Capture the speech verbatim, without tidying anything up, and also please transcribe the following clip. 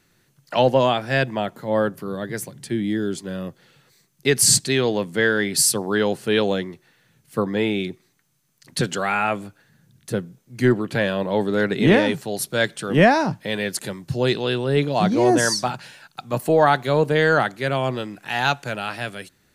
although I've had my card for, I guess, like two years now, it's still a very surreal feeling for me to drive to Goobertown over there to N E A yeah. Full Spectrum. Yeah. And it's completely legal. I yes. go in there and buy. Before I go there, I get on an app and I have a